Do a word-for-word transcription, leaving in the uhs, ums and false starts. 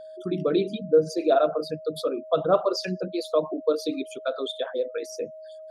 थोड़ी बड़ी थी, दस से ग्यारह परसेंट तक, सॉरी पंद्रह परसेंट तक ये स्टॉक ऊपर से गिर चुका था उसके हायर प्राइस से।